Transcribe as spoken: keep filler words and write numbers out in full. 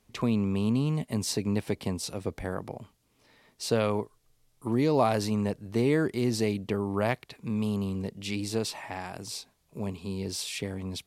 between meaning and significance of a parable. So realizing that there is a direct meaning that Jesus has when he is sharing this